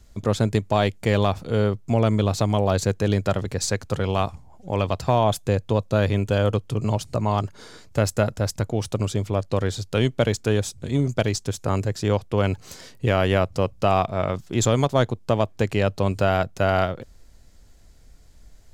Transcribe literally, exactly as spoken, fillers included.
prosentin paikkeilla, molemmilla samanlaiset elintarvikesektorilla olevat haasteet, tuottajahintoja on jouduttu nostamaan tästä, tästä kustannusinflatorisesta ympäristöstä, ympäristöstä anteeksi, johtuen, ja, ja tota, isoimmat vaikuttavat tekijät on tämä, tämä